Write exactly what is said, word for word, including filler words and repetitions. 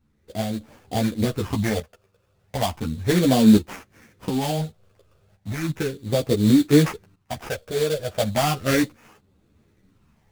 En, en wat er gebeurt. Laten, helemaal niets. Gewoon weten wat er nu is, accepteren en van daaruit